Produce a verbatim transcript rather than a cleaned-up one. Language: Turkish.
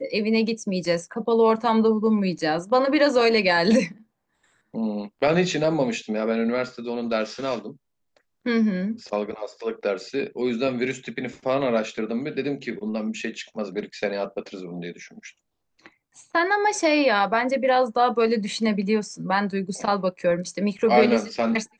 evine gitmeyeceğiz, kapalı ortamda bulunmayacağız. Bana biraz öyle geldi. Hmm. Ben hiç inanmamıştım ya. Ben üniversitede onun dersini aldım. Hı hı. Salgın hastalık dersi. O yüzden virüs tipini falan araştırdım ve dedim ki bundan bir şey çıkmaz. Bir iki seneye atlatırız bunu diye düşünmüştüm. Sen ama şey ya bence biraz daha böyle düşünebiliyorsun. Ben duygusal bakıyorum işte Aynen mikrobiyoloji sen dersi